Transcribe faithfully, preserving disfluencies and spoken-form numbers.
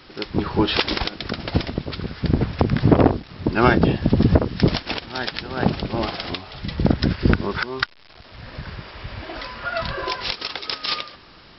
Этот не хочет никак. Давайте. Давайте, давайте. Вот, вот. Вот, вот.